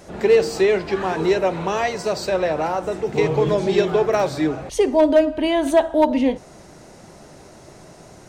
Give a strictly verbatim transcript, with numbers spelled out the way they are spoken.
crescer de maneira mais acelerada do que a economia do Brasil. Segundo a empresa, o objetivo